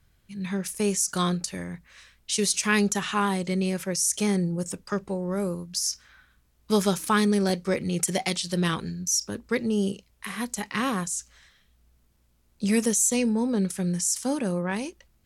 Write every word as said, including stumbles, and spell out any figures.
and her face gaunter. She was trying to hide any of her skin with the purple robes. Vulva finally led Brittany to the edge of the mountains, but Brittany had to ask, "You're the same woman from this photo, right?"